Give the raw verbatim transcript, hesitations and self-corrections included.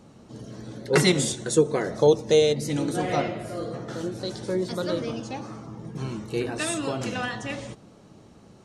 Kasi sukar. Coated. Sinong sukar? Ano sa experience ba? Hmm, kay as kuan.